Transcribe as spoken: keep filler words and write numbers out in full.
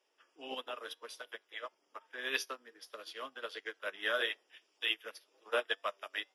hubo una respuesta efectiva por parte de esta administración, de la Secretaría de, de Infraestructura del departamento,